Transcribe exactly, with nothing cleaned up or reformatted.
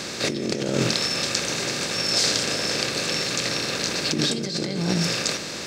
leaving it on. Keeps it the big one.